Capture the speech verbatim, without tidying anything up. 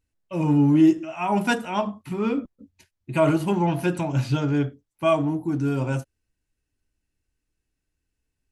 Oh oui, ah, en fait, un peu, car je trouve en fait, on- j'avais pas beaucoup de